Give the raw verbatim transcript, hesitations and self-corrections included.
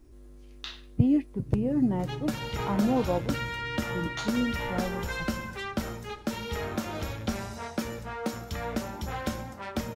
Peer-to-peer networks are more robust than team-private settings.